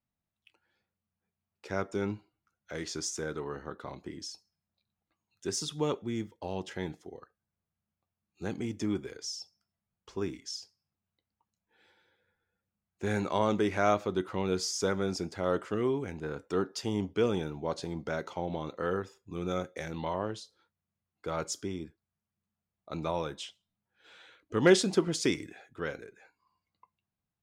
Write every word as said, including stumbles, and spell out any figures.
"Captain," Aisha said over her compiece, "this is what we've all trained for. Let me do this, please." Then, on behalf of the Cronus seven's entire crew and the thirteen billion watching back home on Earth, Luna, and Mars, Godspeed. Acknowledged. Permission to proceed granted.